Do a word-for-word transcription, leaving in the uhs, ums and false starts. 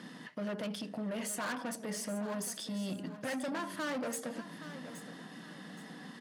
Mas eu tenho que conversar com as pessoas que... Pra desabafar, igual você tá falando.